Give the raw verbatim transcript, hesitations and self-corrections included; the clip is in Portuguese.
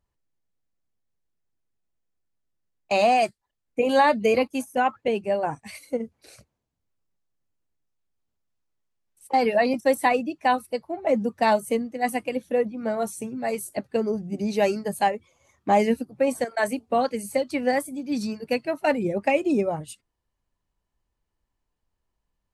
É, tem ladeira que só pega lá. Sério, a gente foi sair de carro, fiquei com medo do carro. Se não tivesse aquele freio de mão assim, mas é porque eu não dirijo ainda, sabe? Mas eu fico pensando nas hipóteses, se eu tivesse dirigindo, o que é que eu faria? Eu cairia, eu acho.